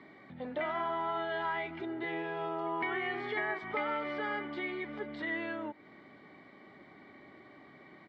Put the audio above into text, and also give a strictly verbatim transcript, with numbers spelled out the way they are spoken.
And all I can do is just pour some tea for two.